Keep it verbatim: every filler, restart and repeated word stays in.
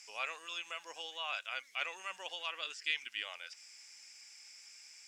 Well, I don't really remember a whole lot. I I don't remember a whole lot about this game, to be honest.